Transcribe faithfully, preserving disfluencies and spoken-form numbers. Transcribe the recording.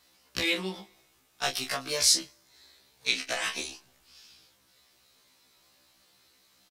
pero hay que cambiarse el traje.